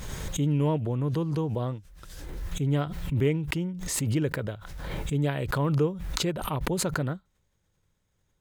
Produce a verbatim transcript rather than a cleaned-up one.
ᱤᱧ ᱱᱚᱶᱟ ᱵᱚᱱᱚᱫᱚᱞ ᱫᱚ ᱵᱟᱝ ᱾ ᱤᱧᱟᱹᱜ ᱵᱮᱝᱠᱤᱧ ᱥᱤᱜᱤᱞ ᱟᱠᱟᱫᱟ ᱾ ᱤᱧᱟᱹᱜ ᱮᱠᱟᱣᱩᱱᱴ ᱫᱚ ᱪᱮᱫ ᱟᱯᱳᱥ ᱟᱠᱟᱱᱟ ?